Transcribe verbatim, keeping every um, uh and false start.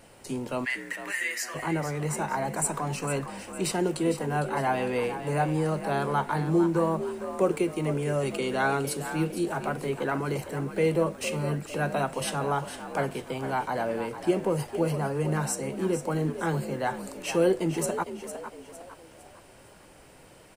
síndrome. Ana regresa a la casa con Joel y ya no quiere tener a la bebé. Le da miedo traerla al mundo porque tiene miedo de que la hagan sufrir y aparte de que la molesten, pero Joel trata de apoyarla para que tenga a la bebé. Tiempo después la bebé nace y le ponen Ángela. Joel empieza a...